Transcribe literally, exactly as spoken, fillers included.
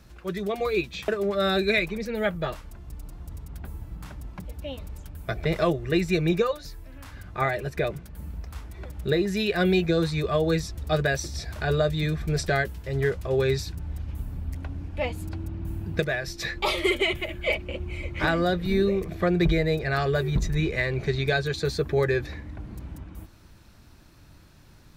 We'll do one more each. Uh, go ahead, give me something to rap about. Your fans. My fan? Oh, Lazy Amigos? Uh-huh. All right, let's go. Lazy Amigos, you always are the best. I love you from the start, and you're always best. The best. I love you from the beginning, and I'll love you to the end because you guys are so supportive.